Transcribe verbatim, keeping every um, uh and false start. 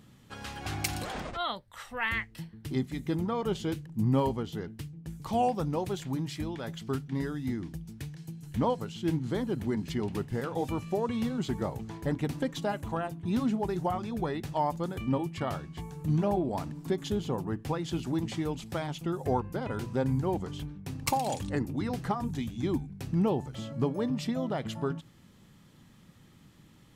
Oh, crack. If you can notice it, Novus it. Call the Novus windshield expert near you. Novus invented windshield repair over forty years ago and can fix that crack usually while you wait, often at no charge. No one fixes or replaces windshields faster or better than Novus. Call and we'll come to you. Novus, the windshield experts.